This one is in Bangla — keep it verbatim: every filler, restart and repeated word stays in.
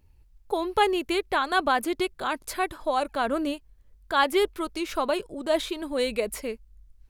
কোম্পানিতে টানা বাজেটে কাটছাঁট হওয়ার কারণে কাজের প্রতি সবাই উদাসীন হয়ে গেছে।